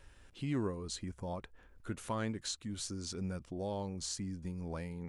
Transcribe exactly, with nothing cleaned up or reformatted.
Heroes, he thought, could find excuses in that long, seething lane.